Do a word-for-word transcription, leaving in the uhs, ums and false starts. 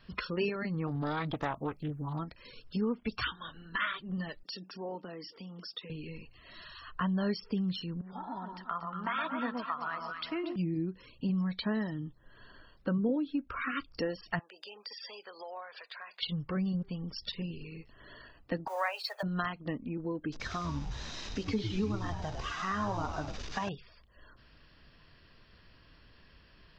clear in your mind about what you want, you have become a magnet to draw those things to you. And those things you want are magnetized to you in return. The more you practice and begin to see the law of attraction bringing things to you, the greater the magnet you will become, because you will have the power of faith.